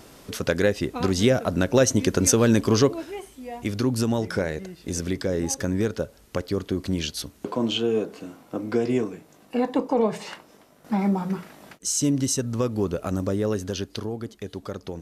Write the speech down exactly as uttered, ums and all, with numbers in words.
Фотографии, друзья, одноклассники, танцевальный кружок. И вдруг замолкает, извлекая из конверта потертую книжицу. Он же это, обгорелый. Это кровь моей мамы. семьдесят два года она боялась даже трогать эту картонку.